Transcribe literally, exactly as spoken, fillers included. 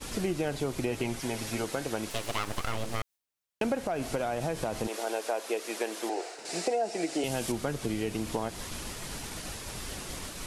सभी एजेंट्स की रेटिंग्स में भी जीरो पॉइंट वन की गिरावट आई है। नंबर फाइव पर आया है साथ निभाना साथिया सीजन टू, जिसने हासिल किए हैं two point three rating point.